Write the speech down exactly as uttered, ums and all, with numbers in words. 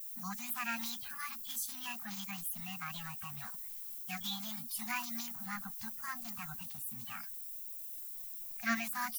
모든 사람이 평화롭게 시위할 권리가 있음을 마련했다며 여기에는 중화인민공화국도 포함된다고 밝혔습니다. 그러면서